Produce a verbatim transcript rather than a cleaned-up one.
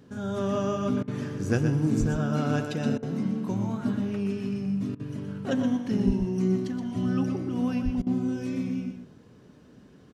Dần già chẳng có hay, ân tình trong lúc đôi mươi.